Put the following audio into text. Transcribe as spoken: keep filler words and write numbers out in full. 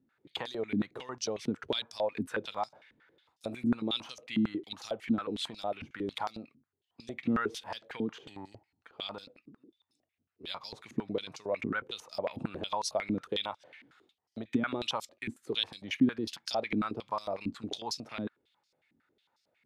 Kelly Olynyk, Corey Joseph, Dwight Powell et cetera, dann sind sie eine Mannschaft, die ums Halbfinale, ums Finale spielen kann. Nick Nurse, Head Coach, gerade ja, rausgeflogen bei den Toronto Raptors, aber auch ein herausragender Trainer. Mit der Mannschaft ist zu rechnen. Die Spieler, die ich gerade genannt habe, waren zum großen Teil